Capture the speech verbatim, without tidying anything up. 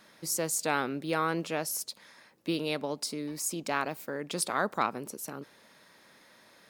system beyond just being able to see data for just our province, it sounds.